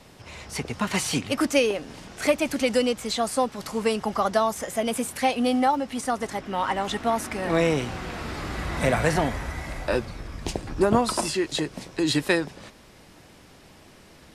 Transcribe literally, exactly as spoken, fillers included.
C'était pas facile. Écoutez, traiter toutes les données de ces chansons pour trouver une concordance, ça nécessiterait une énorme puissance de traitement. Alors je pense que... Oui, elle a raison. Euh, non, non, j'ai fait...